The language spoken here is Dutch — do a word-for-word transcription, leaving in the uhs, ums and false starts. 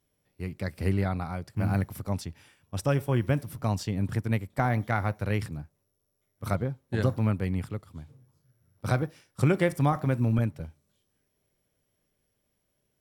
Je kijkt het hele jaar naar uit. Ik ben mm. eindelijk op vakantie. Maar stel je voor, je bent op vakantie en het begint in één keer keihard en keihard te regenen. Begrijp je? Op ja. dat moment ben je niet gelukkig mee. Begrijp je? Geluk heeft te maken met momenten.